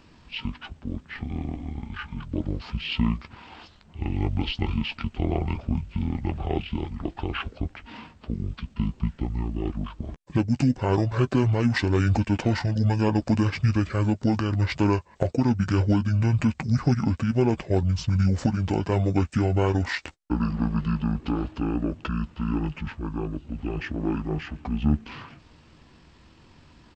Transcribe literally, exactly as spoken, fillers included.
szép csoport, és baromfi szék. Nem lesz nehéz kitalálni, hogy nem háziári lakásokat fogunk itt építeni a városban. Legutóbb három hete, május elején kötött hasonló megállapodást Nyíregyháza polgármestere. A Korabige Holding döntött úgy, hogy öt év alatt harminc millió forinttal támogatja a várost. Elég rövid idő telt el a két jelentős megállapodás aláírása között.